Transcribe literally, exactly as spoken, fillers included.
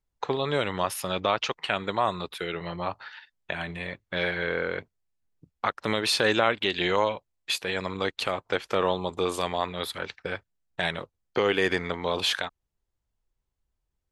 Kullanıyorum aslında. Daha çok kendime anlatıyorum ama yani eee, aklıma bir şeyler geliyor. İşte yanımda kağıt defter olmadığı zaman özellikle. Yani böyle edindim bu alışkanlığı.